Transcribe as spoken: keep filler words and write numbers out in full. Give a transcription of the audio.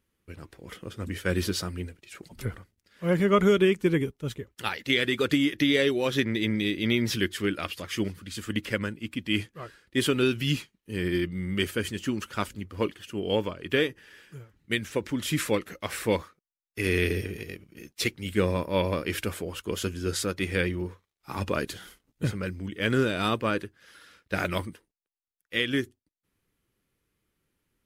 en rapport, og så når vi er færdige, så sammenligner vi de to rapporter. Ja. Og jeg kan godt høre, at det er ikke det, der sker. Nej, det er det ikke, og det, det er jo også en, en, en intellektuel abstraktion, fordi selvfølgelig kan man ikke det. Nej. Det er så noget, vi øh, med fascinationskraften i behold kan stå og overveje i dag, ja. Men for politifolk og for øh, teknikere og efterforskere osv., så, så er det her jo arbejde, ja. Som alt muligt andet er arbejde. Der er nok alle